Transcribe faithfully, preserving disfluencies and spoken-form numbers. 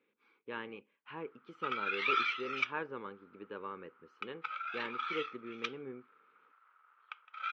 Yani her iki senaryoda işlerin her zamanki gibi devam etmesinin, yani sürekli büyümenin mümkün